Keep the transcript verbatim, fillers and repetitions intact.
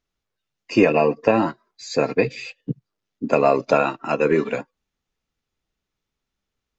Qui a l'altar serveix, de l'altar ha de viure.